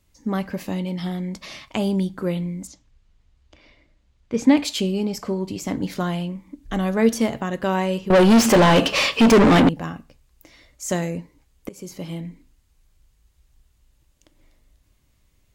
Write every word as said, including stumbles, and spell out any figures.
Microphone in hand, Amy grins. This next tune is called You Sent Me Flying, and I wrote it about a guy who I used to like who didn't like me back. So this is for him.